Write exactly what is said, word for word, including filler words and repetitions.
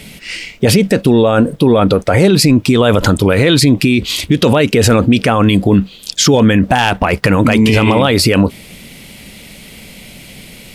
Ja sitten tullaan, tullaan tota Helsinkiin, laivathan tulee Helsinkiin. Nyt on vaikea sanoa, mikä on niin kuin Suomen pääpaikka, ne on kaikki niin samanlaisia, mutta